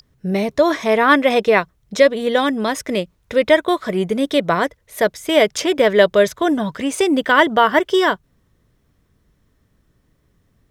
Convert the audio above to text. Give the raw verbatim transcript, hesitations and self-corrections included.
मैं तो हैरान रह गया जब इलॉन मस्क ने ट्विटर को खरीदने के बाद सबसे अच्छे डेवलपर्स को नौकरी से निकाल बाहर किया।